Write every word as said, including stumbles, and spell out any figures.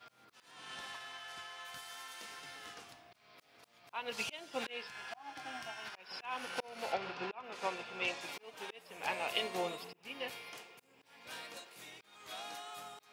Aan het begin van deze vergadering, waarin wij samenkomen om de belangen van de gemeente Vult-de-Wittem en haar inwoners te dienen,